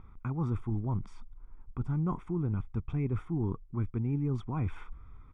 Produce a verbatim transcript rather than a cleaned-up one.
I was a fool once, but I'm not fool enough to play the fool with Beneliel's wife.